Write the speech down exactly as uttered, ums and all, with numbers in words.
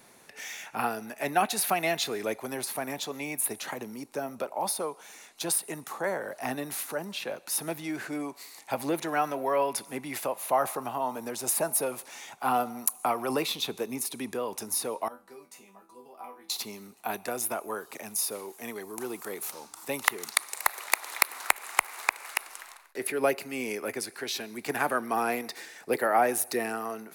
Um, and not just financially, like when there's financial needs, they try to meet them, but also just in prayer and in friendship. Some of you who have lived around the world, maybe you felt far from home, and there's a sense of um, a relationship that needs to be built. And so our Go team, our global outreach team, uh, does that work. And so anyway, we're really grateful. Thank you. If you're like me, like as a Christian, we can have our mind, like our eyes down,